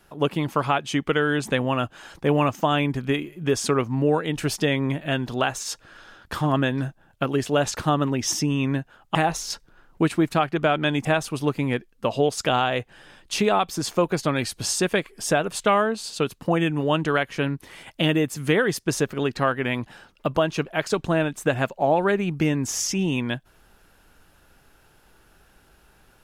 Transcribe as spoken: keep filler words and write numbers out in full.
looking for hot Jupiters. They want to they want to find the this sort of more interesting and less common, at least less commonly seen tests, which we've talked about. Many tests was looking at the whole sky. CHEOPS is focused on a specific set of stars, so it's pointed in one direction, and it's very specifically targeting a bunch of exoplanets that have already been seen